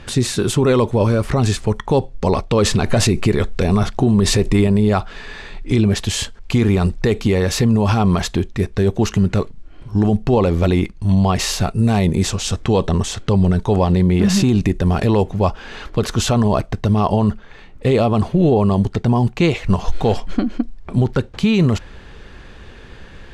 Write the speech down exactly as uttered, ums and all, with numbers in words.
Siis suuri elokuvaohjaaja Francis Ford Coppola toisena käsikirjoittajana, Kummisetien ja ilmestyskirjan tekijä, ja se minua hämmästytti, että jo kuusikymmentäluvun puolen välimaissa näin isossa tuotannossa tuommoinen kova nimi, ja mm-hmm. silti tämä elokuva, voitaisiko sanoa, että tämä on ei aivan huono, mutta tämä on kehnohko, mutta kiinnostaa.